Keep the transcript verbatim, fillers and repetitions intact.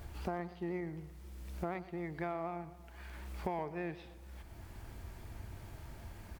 Thank you, thank you, God, for this